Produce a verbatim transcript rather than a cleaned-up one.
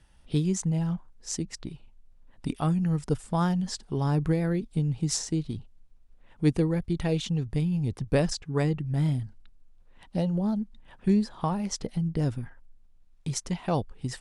He is now sixty, the owner of the finest library in his city, with the reputation of being its best read man, and one whose highest endeavor is to help his